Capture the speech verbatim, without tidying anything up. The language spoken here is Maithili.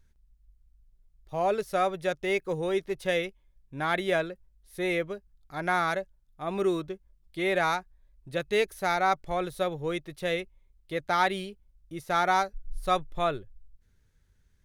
फलसभ जतेक होइत छै, नारियल, सेब, अनार, अमरूद, केरा, जतेक सारा फलसभ होइत छै, केतारी, ई सारा सभ फल।